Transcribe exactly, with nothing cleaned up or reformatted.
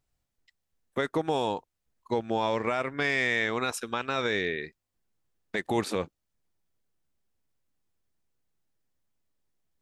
Fue como, como ahorrarme una semana de, de curso.